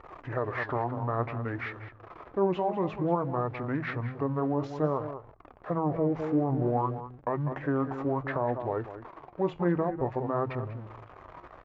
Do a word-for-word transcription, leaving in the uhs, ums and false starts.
She had a strong imagination. There was almost more imagination than there was Sarah, and her whole forlorn, uncared-for child life was made up of imagining.